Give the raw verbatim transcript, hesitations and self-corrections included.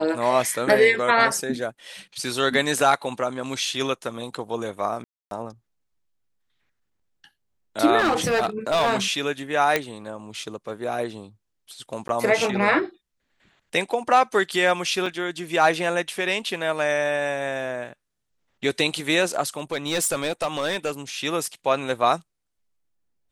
Nossa, Mas eu também, ia agora falar comecei já. Preciso organizar, comprar minha mochila também que eu vou levar. Minha mala. que Ah, mal que mochi... você vai ah, não, comprar. mochila de viagem, né? Mochila pra viagem. Preciso comprar uma Você vai mochila. comprar? Tem que comprar, porque a mochila de, de viagem ela é diferente, né? Ela é. E eu tenho que ver as, as companhias também, o tamanho das mochilas que podem levar.